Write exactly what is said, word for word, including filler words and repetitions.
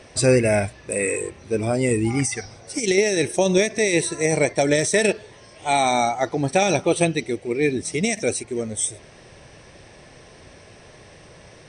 O sea, de, la, de, de los años de edilicio. Sí, la idea del fondo este es, es restablecer a, a como estaban las cosas antes que ocurriera el siniestro, así que bueno,